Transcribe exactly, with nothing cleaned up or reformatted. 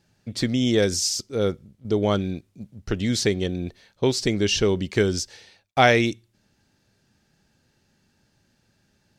to me as uh, the one producing and hosting the show, because I